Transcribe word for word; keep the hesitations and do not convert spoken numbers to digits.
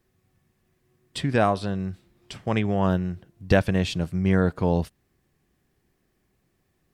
two thousand twenty-one definition of miracle.